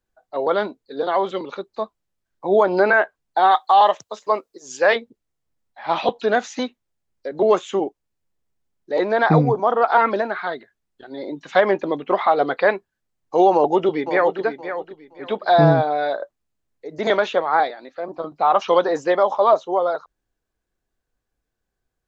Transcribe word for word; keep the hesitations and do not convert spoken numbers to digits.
اولا اللي انا عاوزه من الخطه هو ان انا أع- اعرف اصلا ازاي هحط نفسي جوه السوق، لان انا اول مم. مره اعمل انا حاجه. يعني انت فاهم، انت ما بتروح على مكان هو موجود وبيبيعه كده بتبقى مم. الدنيا ماشيه معاه، يعني فاهم، انت ما بتعرفش هو بدأ ازاي بقى وخلاص هو بقى